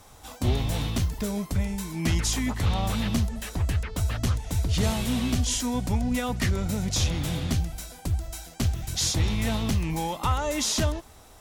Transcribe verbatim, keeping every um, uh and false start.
我都陪你去扛，要说不要客气，谁让我爱上